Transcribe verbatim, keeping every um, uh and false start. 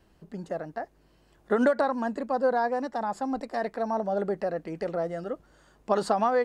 ఒప్పించారంట. రెండో టర్మ్ మంత్రి పదవి రాగానే తన అసమ్మతి కార్యక్రమాలు మొదలుపెట్టారట ఈటెల రాజేందర్. పలు సమావేశాలు